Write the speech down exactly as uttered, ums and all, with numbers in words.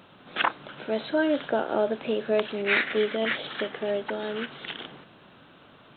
First one has got all the papers in it. These are stickered ones.